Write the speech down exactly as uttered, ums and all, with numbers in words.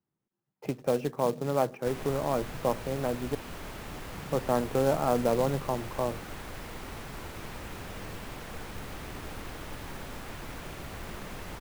تیتراژ کارتون بچه‌های کوه آلپ ساخته مجید حسن‌طور اردوان کامکار.